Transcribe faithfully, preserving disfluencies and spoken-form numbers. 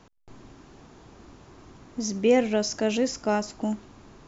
сбер расскажи сказку